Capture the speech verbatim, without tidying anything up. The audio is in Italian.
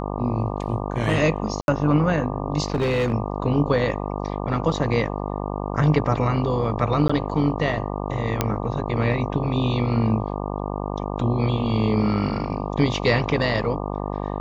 Mm, ok. E questa secondo me, visto che comunque è una cosa che anche parlando, parlandone con te, è una cosa che magari tu mi, tu mi, tu mi dici che è anche vero,